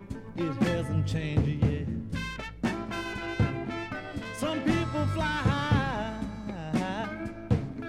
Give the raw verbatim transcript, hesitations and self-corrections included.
it hasn't changed yet. Some people fly high,